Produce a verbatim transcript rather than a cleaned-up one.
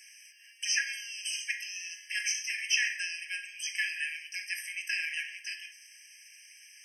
Ci siamo subito piaciuti a vicenda a livello musicale, abbiamo tante affinità, abbiamo